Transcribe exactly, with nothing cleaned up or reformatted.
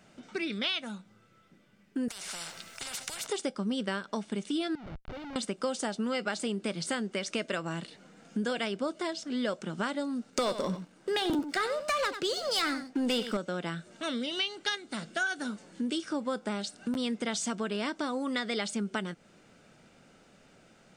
Primero. Dice, los puestos de comida ofrecían decenas de cosas nuevas e interesantes que probar. Dora y Botas lo probaron todo. ¡Me encanta la piña!, dijo Dora. A mí me encanta todo, dijo Botas mientras saboreaba una de las empanadas.